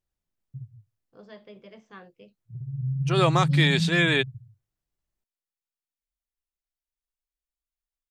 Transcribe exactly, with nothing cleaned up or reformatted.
O sea, está interesante. Yo lo más que sé de